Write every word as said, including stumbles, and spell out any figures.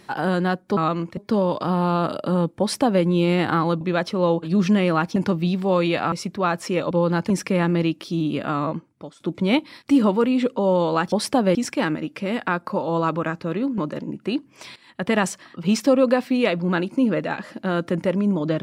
na to, to postavenie obyvateľov Južnej Latiny, to vývoj situácie o Latinskej Ameriky postupne. Ty hovoríš o postavení Latinskej Amerike ako o laboratóriu modernity. A teraz v historiografii aj v humanitných vedách ten termín modernity